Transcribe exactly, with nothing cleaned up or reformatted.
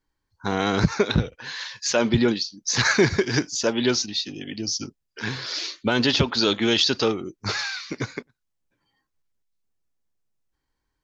Ha. Sen biliyorsun işte. Sen biliyorsun işte diye biliyorsun. Bence çok güzel. Güveçte tabii.